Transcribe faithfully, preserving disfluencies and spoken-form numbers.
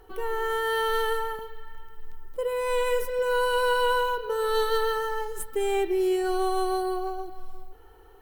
Tres lomas te vio.